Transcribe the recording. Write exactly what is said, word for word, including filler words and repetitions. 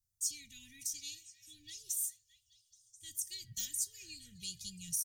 Is your daughter today? How nice. That's good. That's why you were baking yesterday.